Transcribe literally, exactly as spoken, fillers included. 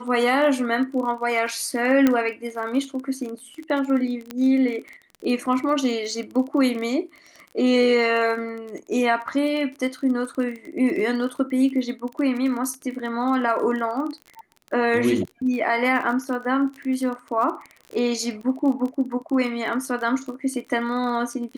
voyage, même pour un voyage seul ou avec des amis. Je trouve que c'est une super jolie ville et, et franchement, j'ai, j'ai beaucoup aimé. Et, euh, et après, peut-être une autre, un autre pays que j'ai beaucoup aimé, moi, c'était vraiment la Hollande. Euh, oui. Je suis allée à Amsterdam plusieurs fois et j'ai beaucoup, beaucoup, beaucoup aimé Amsterdam. Je trouve que c'est tellement, c'est une